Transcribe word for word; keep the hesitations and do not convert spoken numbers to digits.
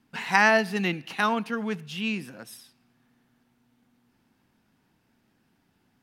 has an encounter with Jesus